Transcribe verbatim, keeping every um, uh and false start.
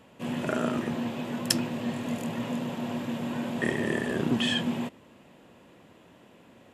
Um, and